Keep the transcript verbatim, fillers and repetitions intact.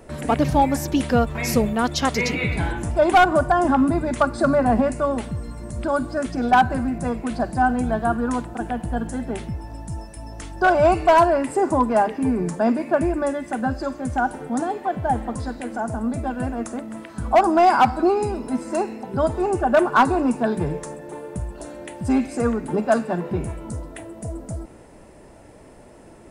by the former Speaker Somnath Chatterjee. कई बार होता है हम भी विपक्ष में रहे तो सोच चिल्लाते भी थे, कुछ अच्छा नहीं लगा विरोध प्रकट करते थे। तो एक बार ऐसे हो गया कि मैं भी खड़ी, मेरे सदस्यों के साथ होना ही पड़ता है, पक्ष के साथ हम भी कर रहे थे, और मैं अपनी इससे दो तीन कदम आगे निकल गई, सीट से निकल करके।